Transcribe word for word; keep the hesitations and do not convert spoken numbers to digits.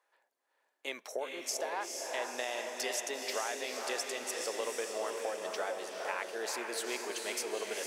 important stat, and then distant driving distance is a little bit more important than driving accuracy this week, which makes a little bit of